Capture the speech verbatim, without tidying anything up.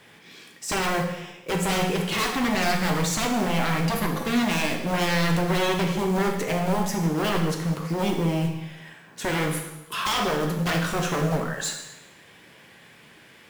So it's like if Captain America were suddenly on a different planet where the way that he looked and moved through the world was completely sort of hobbled by cultural wars.